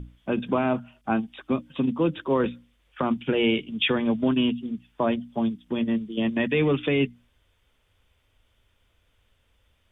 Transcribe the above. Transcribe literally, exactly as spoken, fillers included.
as well, and some good scores from play, ensuring a one eighteen to five points win in the end. Now they will face